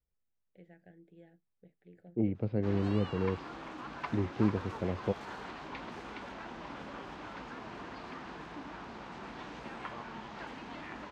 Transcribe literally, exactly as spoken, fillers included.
esa cantidad, ¿me explico? Y pasa que hoy en día tenés distintos escalafones.